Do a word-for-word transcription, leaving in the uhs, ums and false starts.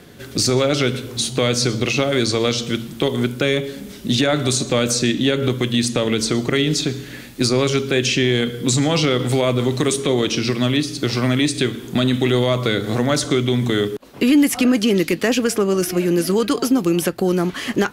Залежить ситуація в державі, залежить від того, від те, як до ситуації, як до подій ставляться українці, і залежить те, чи зможе влада, використовуючи журналіст, журналістів, маніпулювати громадською думкою. Вінницькі медійники теж висловили свою незгоду з новим законом. На